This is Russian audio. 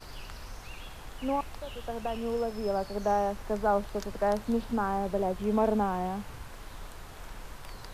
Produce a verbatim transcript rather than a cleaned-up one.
Ну а что ты тогда не уловила, когда я сказал, что ты такая смешная, блядь, юморная?